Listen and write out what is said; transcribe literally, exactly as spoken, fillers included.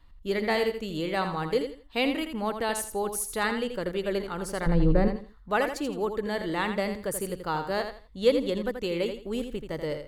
இரண்டாயிரத்து ஏழாம் ஆண்டில், ஹெண்ட்ரிக் மோட்டார்ஸ்போர்ட்ஸ் ஸ்டான்லி கருவிகளின் அனுசரணையுடன் வளர்ச்சி ஓட்டுநர் லாண்டன் கசிலுக்காக எண் எண்பத்தேழை உயிர்ப்பித்தது.